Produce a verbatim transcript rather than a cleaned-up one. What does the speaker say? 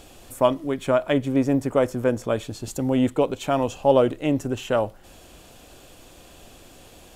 front, which are A G V's integrated ventilation system, where you've got the channels hollowed into the shell.